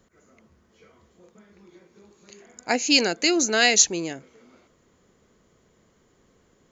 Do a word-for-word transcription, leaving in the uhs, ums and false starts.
афина ты узнаешь меня